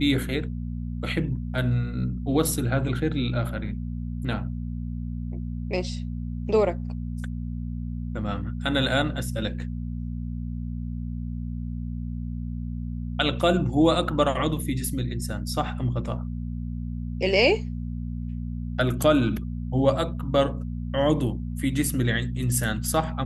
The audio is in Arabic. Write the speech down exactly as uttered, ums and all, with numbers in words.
في خير أحب أن أوصل هذا الخير للآخرين. نعم. ماشي، دورك. تمام، أنا الآن أسألك، القلب هو أكبر عضو في جسم الإنسان، صح أم خطأ؟ الايه؟ القلب هو أكبر عضو في جسم الإنسان، صح أم